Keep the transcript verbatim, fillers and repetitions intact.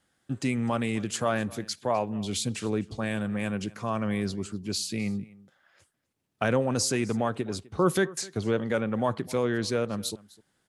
printing money to try and fix problems or centrally plan and manage economies, which we've just seen. I don't want to say the market is perfect because we haven't got into market failures yet. I'm still